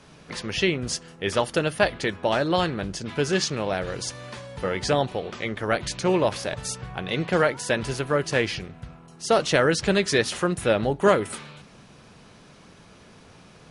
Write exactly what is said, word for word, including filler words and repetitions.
machines is often affected by alignment and positional errors, for example, incorrect tool offsets and incorrect centers of rotation. Such errors can exist from thermal growth,